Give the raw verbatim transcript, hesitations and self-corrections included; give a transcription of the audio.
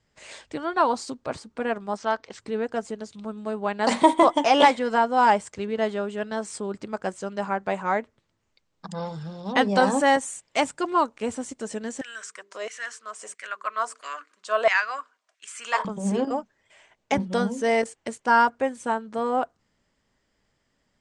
Tiene una voz súper, súper hermosa, que escribe canciones muy, muy buenas. Justo él ha ayudado a escribir a Joe Jonas su última canción de Heart by Heart. Ajá, ya. Entonces, es como que esas situaciones en las que tú dices, no, si es que lo conozco, yo le hago y sí la Ujú, consigo. ujú. Entonces, estaba pensando